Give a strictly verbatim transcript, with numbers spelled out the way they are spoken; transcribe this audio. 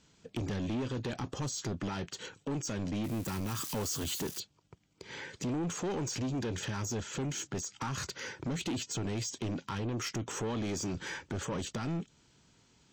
in der Lehre der Apostel bleibt und sein Leben danach ausrichtet. Die nun vor uns liegenden Verse fünf bis acht möchte ich zunächst in einem Stück vorlesen, bevor ich dann